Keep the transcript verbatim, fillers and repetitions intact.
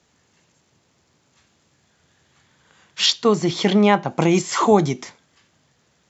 что за херня то происходит